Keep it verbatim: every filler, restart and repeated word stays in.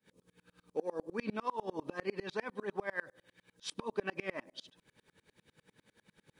or we know that it is everywhere spoken against.